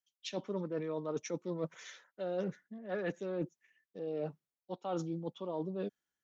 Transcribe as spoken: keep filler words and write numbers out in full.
chopper mı deniyor onlara, chopper mı? Ee, evet evet. Ee, o tarz bir motor aldım ve